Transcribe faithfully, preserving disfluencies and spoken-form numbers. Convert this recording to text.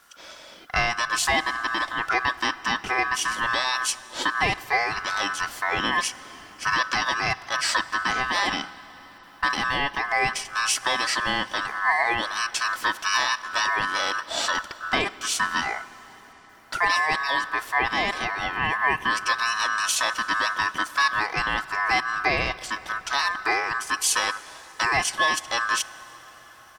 And in the same independent victor promises remains should not fall in the hands of foreigners, so that they will not accept the Havana. And the law promotes the Spanish American War in eighteen fifty-eight, they were then sent back to Seville. Twenty-one years before that, however, workers W M D sought to direct their cathedral underneath the written bombs that contained bones that said, "There is Christ and the